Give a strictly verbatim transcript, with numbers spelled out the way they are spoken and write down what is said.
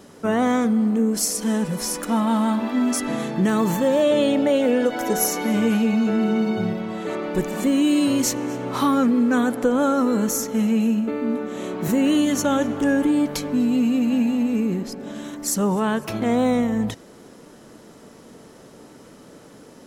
Brand new set of scars, now they may look the same, but these are not the same. These are dirty tears, so I can't